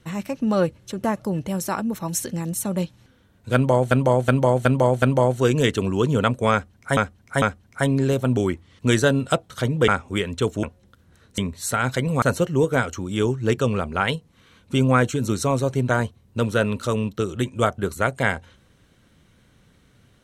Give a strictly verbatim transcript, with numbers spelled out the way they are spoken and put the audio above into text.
Hai khách mời, chúng ta cùng theo dõi một phóng sự ngắn sau đây. Gắn bó, gắn bó, gắn bó, gắn bó, gắn bó với nghề trồng lúa nhiều năm qua, anh, anh, anh Lê Văn Bùi, người dân ấp Khánh Bình, huyện Châu Phú, xã Khánh Hòa sản xuất lúa gạo chủ yếu lấy công làm lãi. Vì ngoài chuyện rủi ro do thiên tai, nông dân không tự định đoạt được giá cả